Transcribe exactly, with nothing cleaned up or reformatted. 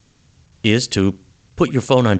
is to put your phone on